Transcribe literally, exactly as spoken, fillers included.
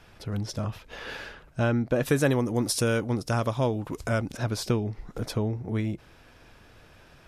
and stuff. Um, but if there's anyone that wants to wants to have a hold, um, have a stall at all, we